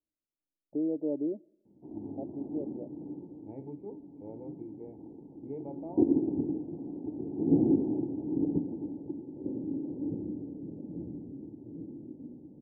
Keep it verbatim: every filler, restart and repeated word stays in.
ठीक है तो अभी आप पूछो क्या? नहीं पूछो, चलो ठीक है। ये बताओ